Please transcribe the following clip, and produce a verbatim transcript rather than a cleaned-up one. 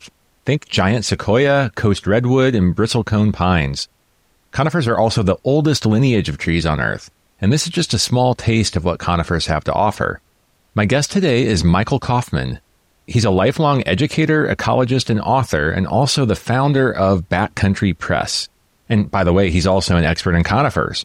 Think giant sequoia, coast redwood, and bristlecone pines. Conifers are also the oldest lineage of trees on Earth, and this is just a small taste of what conifers have to offer. My guest today is Michael Kaufman. He's a lifelong educator, ecologist, and author, and also the founder of Backcountry Press. And by the way, he's also an expert in conifers.